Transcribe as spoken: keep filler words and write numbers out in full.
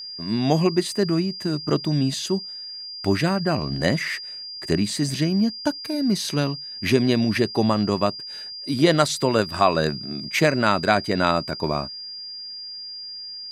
Mohl byste dojít pro tu mísu? Požádal Nash, který si zřejmě také myslel, že mě může komandovat. Je na stole v hale, černá drátěná taková.